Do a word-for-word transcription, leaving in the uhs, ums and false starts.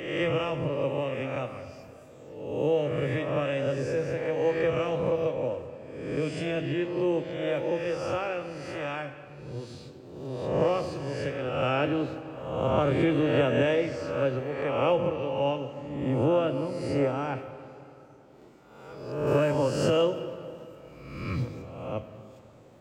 Quebramos o protocolo em Camas. O prefeito Paraíba disse que eu vou quebrar o protocolo. Eu tinha dito que ia começar a anunciar os, os próximos secretários a partir do dia dez, mas eu vou quebrar o protocolo e vou anunciar a emoção